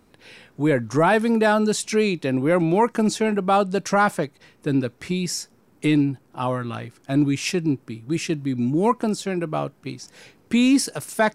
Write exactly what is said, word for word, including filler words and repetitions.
We are driving down the street and we are more concerned about the traffic than the peace in our life. And we shouldn't be. We should be more concerned about peace. Peace affects